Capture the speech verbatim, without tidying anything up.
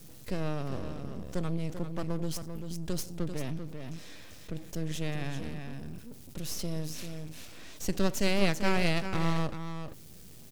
tak to na mě jako padlo dost, dost blbě, protože prostě situace je, jaká je a